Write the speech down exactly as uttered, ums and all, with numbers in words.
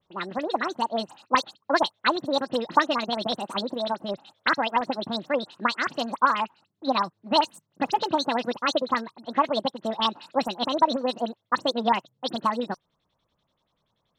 Now, for me, the mindset is, like, look, I need to be able to function on a daily basis. I need to be able to operate relatively pain-free. My options are, you know, this, prescription painkillers, which I could become incredibly addicted to. And listen, if anybody who lives in upstate New York, they can tell you the